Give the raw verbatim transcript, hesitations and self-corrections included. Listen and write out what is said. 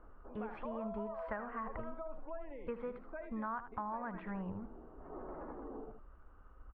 Is he indeed so happy? Is it not all a dream?